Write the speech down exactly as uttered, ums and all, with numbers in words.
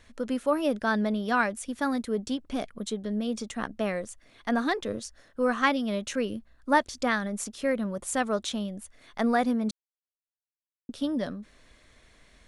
But before he had gone many yards, he fell into a deep pit which had been made to trap bears, and the hunters, who were hiding in a tree, leapt down and secured him with several chains, and led him into the kingdom.